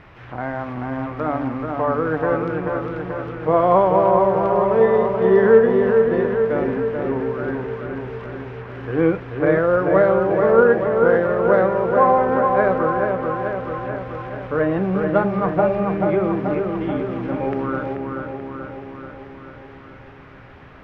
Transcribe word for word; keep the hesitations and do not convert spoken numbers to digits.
And unburdened for years distant, farewell words, farewell forever, friends and home you keep no more.